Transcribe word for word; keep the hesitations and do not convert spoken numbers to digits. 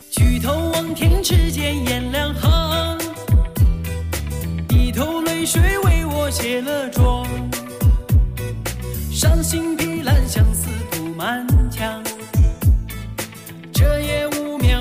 举头望天，只见颜良行，一头泪水为我卸了妆。伤心碧蓝相思涂满墙，这夜无眠